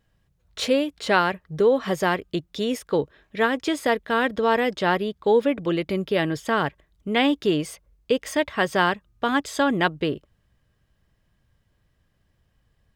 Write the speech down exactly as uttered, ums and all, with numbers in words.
छः चार दो हजार इक्कीस को राज्य सरकार द्वारा जारी कोविड बुलेटिन के अनुसार नए केस इकसठ हजार पाँच सौ नब्बे।